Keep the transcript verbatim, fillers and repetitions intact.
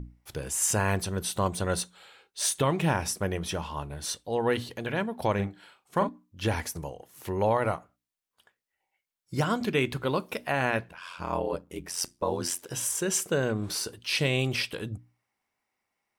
of the SANS Internet Storm Center's Stormcast. My name is Johannes Ulrich and today I'm recording from Jacksonville, Florida. Jan today took a look at how exposed systems changed